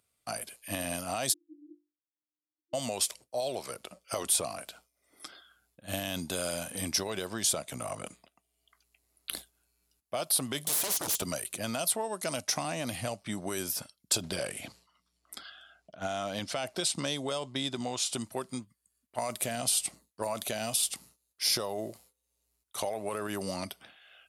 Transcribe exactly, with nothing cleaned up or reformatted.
And I almost all of it outside and uh, enjoyed every second of it. But some big decisions to make, and that's what we're going to try and help you with today. Uh, in fact, this may well be the most important podcast, broadcast, show, call it whatever you want,